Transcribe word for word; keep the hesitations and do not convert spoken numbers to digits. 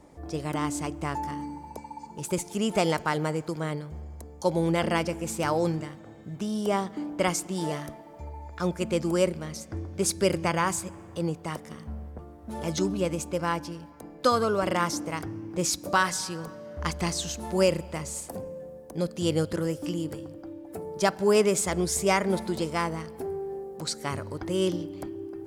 Llegarás a Ítaca. Está escrita en la palma de tu mano, como una raya que se ahonda día tras día. Aunque te duermas, despertarás en Ítaca. La lluvia de este valle todo lo arrastra despacio hasta sus puertas. No tiene otro declive. Ya puedes anunciarnos tu llegada, buscar hotel,